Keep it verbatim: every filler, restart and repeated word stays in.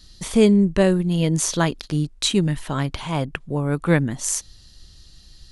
thin, bony and slightly tumefied head wore a grimace.